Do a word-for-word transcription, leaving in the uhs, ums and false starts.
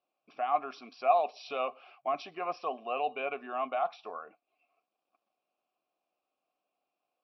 founders themselves. So why don't you give us a little bit of your own backstory?